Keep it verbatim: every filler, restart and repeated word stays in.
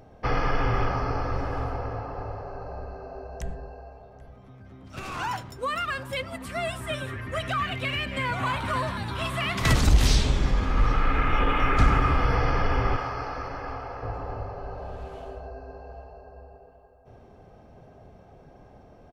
One of them's in with Tracy! We gotta get in there, Michael! He's in there!